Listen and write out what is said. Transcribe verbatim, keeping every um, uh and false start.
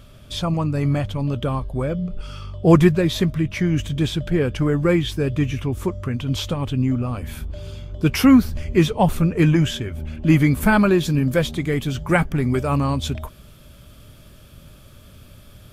Someone they met on the dark web? Or did they simply choose to disappear, to erase their digital footprint and start a new life? The truth is often elusive, leaving families and investigators grappling with unanswered questions.